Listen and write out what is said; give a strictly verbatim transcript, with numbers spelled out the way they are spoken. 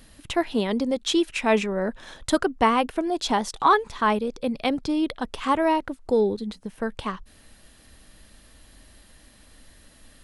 her hand, and the chief treasurer took a bag from the chest, untied it, and emptied a cataract of gold into the fur cap.